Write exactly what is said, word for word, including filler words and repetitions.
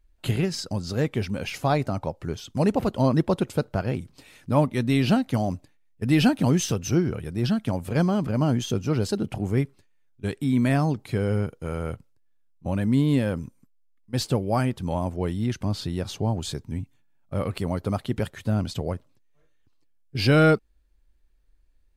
Chris, on dirait que je me je fight encore plus. Mais on n'est pas, on n'est pas toutes faites pareil. Donc, il y a des gens qui ont, il y a des gens qui ont eu ça dur. Il y a des gens qui ont vraiment, vraiment eu ça dur. J'essaie de trouver le email que euh, mon ami euh, mister White m'a envoyé, je pense que c'est hier soir ou cette nuit. Euh, OK, on ouais, t'a marqué percutant, mister White. Je...